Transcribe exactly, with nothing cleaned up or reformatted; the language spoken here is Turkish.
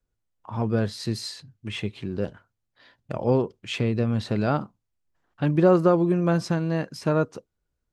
habersiz bir şekilde. Ya o şeyde mesela hani biraz daha bugün ben seninle Serhat